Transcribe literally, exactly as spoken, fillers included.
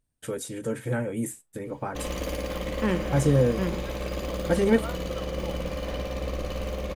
说，其实都是非常有意思的一个话题。嗯而且嗯。而且因为